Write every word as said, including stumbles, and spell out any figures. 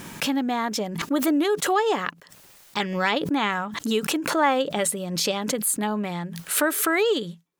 can imagine with a new toy app. And right now, you can play as the Enchanted Snowman for free.